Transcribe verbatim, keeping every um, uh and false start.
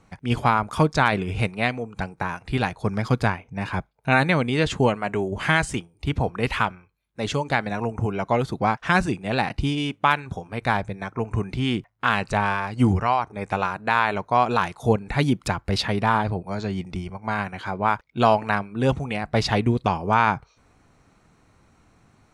มีความเข้าใจหรือเห็นแง่มุมต่างๆที่หลายคนไม่เข้าใจนะครับดังนั้นเนี่ยวันนี้จะชวนมาดูห้าสิ่งที่ผมได้ทำในช่วงการเป็นนักลงทุนแล้วก็รู้สึกว่าห้าสิ่งนี้แหละที่ปั้นผมให้กลายเป็นนักลงทุนที่อาจจะอยู่รอดในตลาดได้แล้วก็หลายคนถ้าหยิบจับไปใช้ได้ผมก็จะยินดีมากๆนะครับว่าลองนำเรื่องพวกนี้ไปใช้ดูต่อว่า